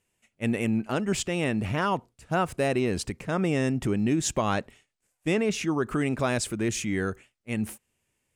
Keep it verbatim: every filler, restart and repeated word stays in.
and, and understand how tough that is to come in to a new spot, finish your recruiting class for this year, and